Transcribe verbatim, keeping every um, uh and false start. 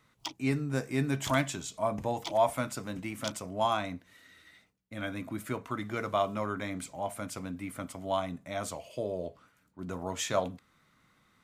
in the in the trenches on both offensive and defensive line. And I think we feel pretty good about Notre Dame's offensive and defensive line as a whole. The Rochelle